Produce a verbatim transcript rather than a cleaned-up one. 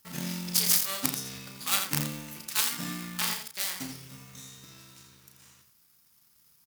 It just falls apart every time I die.